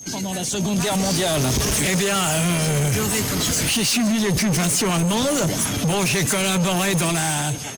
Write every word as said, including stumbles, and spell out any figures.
Pendant la Seconde Guerre mondiale, eh bien, euh, j'ai suivi l'occupation allemande. Bon, j'ai collaboré dans la